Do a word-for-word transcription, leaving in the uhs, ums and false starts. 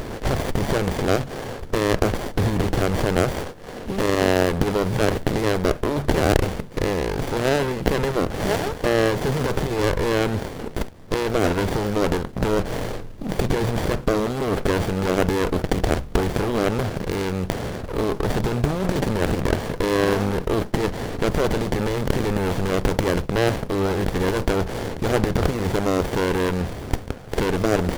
fast i känsla eh, att hur det kan kännas. Eh, det var verkligen bara okej. Eh, så här kan det vara. Eh, så som var tre eh, eh, varven som var det, då fick jag liksom släppa om åkare som jag hade åkt i tapp ifrån. Eh, och, och så den dog lite mer i det. Eh, och eh, jag pratade lite med en kille nu som jag har tagit hjälp med och utvärderat detta. Jag hade ett maskiner som var för, eh, för varv,